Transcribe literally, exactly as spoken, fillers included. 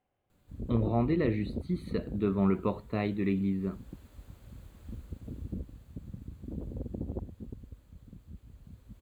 On rendait la justice devant le portail de l'église.